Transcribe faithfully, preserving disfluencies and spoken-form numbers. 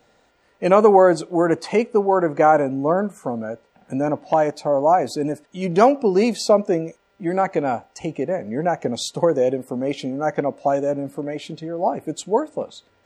In other words, we're to take the Word of God and learn from it and then apply it to our lives. And if you don't believe something, you're not going to take it in. You're not going to store that information. You're not going to apply that information to your life. It's worthless.